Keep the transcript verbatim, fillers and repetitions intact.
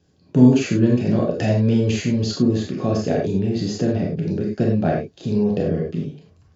Both children cannot attend mainstream schools because their immune systems have been weakened by chemotherapy